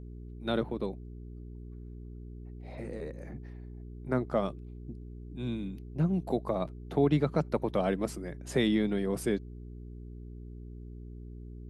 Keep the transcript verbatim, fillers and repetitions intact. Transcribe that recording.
なるほど。へえ。なんか、うん、何個か通りがかったことありますね。声優の養成